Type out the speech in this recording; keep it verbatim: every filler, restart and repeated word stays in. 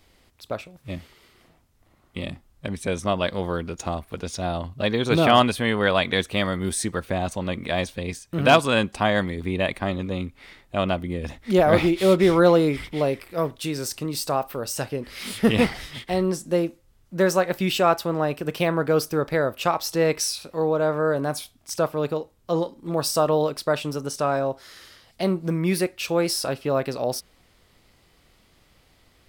special. Yeah. Yeah. Like I said, it's not like over the top with the style. Like there's a no. shot in this movie where like there's camera moves super fast on the guy's face. Mm-hmm. If that was an entire movie, that kind of thing, that would not be good. Yeah, right? it would be it would be really like, oh Jesus, can you stop for a second? Yeah. And they there's like a few shots when like the camera goes through a pair of chopsticks or whatever, and that's stuff really cool. A little more subtle expressions of the style, and the music choice I feel like is also